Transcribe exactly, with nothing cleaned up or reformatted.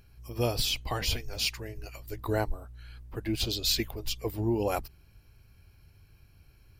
Thus, parsing a string of the grammar produces a sequence of rule applications.